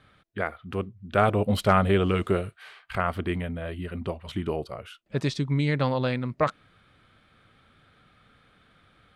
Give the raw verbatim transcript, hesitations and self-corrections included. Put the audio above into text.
ja, door, daardoor ontstaan hele leuke, gave dingen uh, hier in het dorp als Liede Oldhuis. Het is natuurlijk meer dan alleen een praktisch